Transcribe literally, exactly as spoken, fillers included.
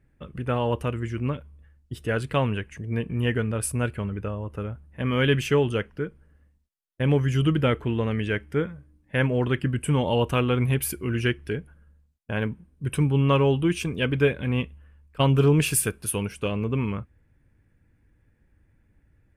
bir daha avatar vücuduna ihtiyacı kalmayacak. Çünkü ne, niye göndersinler ki onu bir daha avatara? Hem öyle bir şey olacaktı. Hem o vücudu bir daha kullanamayacaktı. Hem oradaki bütün o avatarların hepsi ölecekti. Yani bütün bunlar olduğu için ya bir de hani kandırılmış hissetti sonuçta, anladın mı?